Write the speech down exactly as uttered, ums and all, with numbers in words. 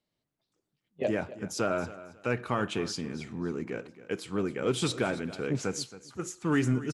Yeah, yeah, yeah, it's uh that car chase scene is really good. It's really good. Let's just dive into it because that's that's the reason. This